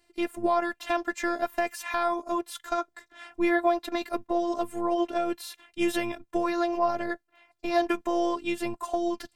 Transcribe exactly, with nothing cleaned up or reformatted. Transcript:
If water temperature affects how oats cook, we are going to make a bowl of rolled oats using boiling water and a bowl using cold